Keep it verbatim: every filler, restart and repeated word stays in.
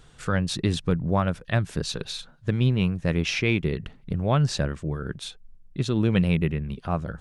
Inference is but one of emphasis. The meaning that is shaded in one set of words is illuminated in the other.